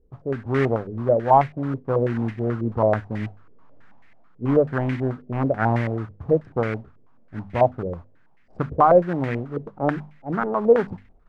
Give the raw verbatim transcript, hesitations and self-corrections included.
So brutal. You got Washington, Philly, New Jersey, Boston, New York Rangers and Islanders, Pittsburgh, and Buffalo. Surprisingly, which I'm, I'm not a little